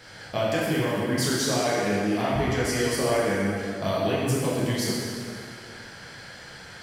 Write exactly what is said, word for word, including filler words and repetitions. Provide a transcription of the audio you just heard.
Uh, definitely around the research side and the on-page S E O side, and uh, Layton's about to do some